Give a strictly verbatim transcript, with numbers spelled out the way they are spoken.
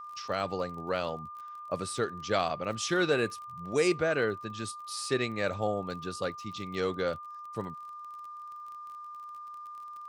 traveling realm of a certain job. And I'm sure that it's way better than just sitting at home and just like teaching yoga from a